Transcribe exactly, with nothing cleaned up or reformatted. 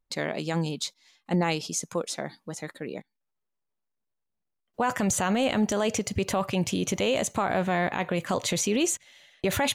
to her at a young age, and now he supports her with her career. Welcome, Sammy. I'm delighted to be talking to you today as part of our agriculture series. You're fresh